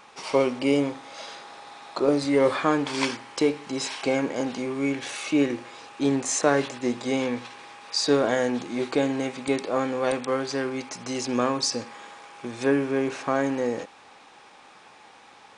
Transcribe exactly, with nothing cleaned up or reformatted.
for game, because your hand will take this game and you will feel inside the game. So and you can navigate on web browser with this mouse, very very fine. Uh,